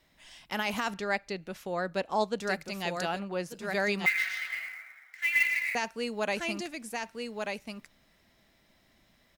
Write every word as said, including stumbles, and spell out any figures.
And I have directed before, but all the directing before, I've done was very much exactly what I kind think. Kind of exactly what I think.